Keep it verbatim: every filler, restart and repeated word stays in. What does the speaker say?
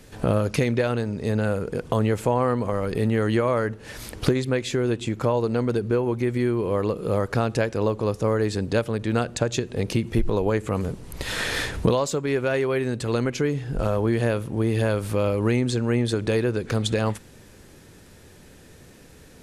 uh, came down in, in a, on your farm or in your yard, please make sure that you call the number that Bill will give you, or, or contact the local authorities, and definitely do not touch it and keep people away from it. We'll also be evaluating the telemetry. Uh, we have, we have uh, reams and reams of data that comes down